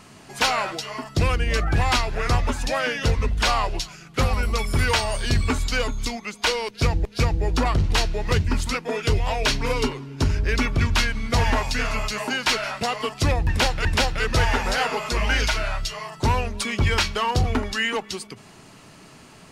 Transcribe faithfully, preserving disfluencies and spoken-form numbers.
tower. Money and power, and I'ma swing on them cowards. Don't interfere or even step to this thug. Jump, jump a rock pump or make you slip on your own blood. And if you didn't know my vision decision, pop the trunk, pump and pump and make him have a collision. On to your dome, real pistol.